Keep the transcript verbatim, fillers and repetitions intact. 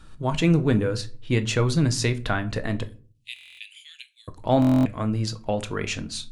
Watching the windows, he had chosen a safe time to enter, and hard at work all night on these alterations.